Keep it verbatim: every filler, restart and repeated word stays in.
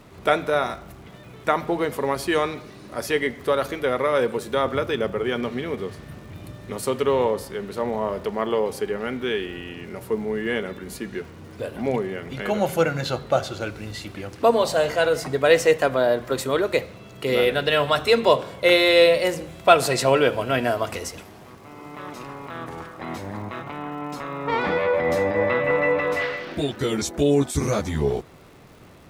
tanta, tan poca información hacía que toda la gente agarraba, depositaba plata y la perdía en dos minutos. Nosotros empezamos a tomarlo seriamente y nos fue muy bien al principio. Claro. Muy bien. ¿Y cómo fueron esos pasos al principio? Vamos a dejar, si te parece, esta para el próximo bloque, que vale. No tenemos más tiempo. Eh, es pausa y ya volvemos, no hay nada más que decir. Poker Sports Radio.